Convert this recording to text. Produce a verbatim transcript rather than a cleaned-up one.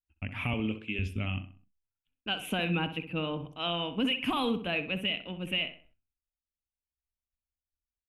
Like, how lucky is that? That's so magical. Oh, was it cold though? Was it, or was it?